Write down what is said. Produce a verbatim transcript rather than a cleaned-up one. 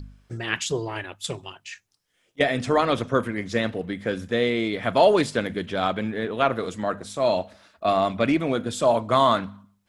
match the lineup so much. Yeah, and Toronto's a perfect example because they have always done a good job, and a lot of it was Marc Gasol. Um, but even with Gasol gone,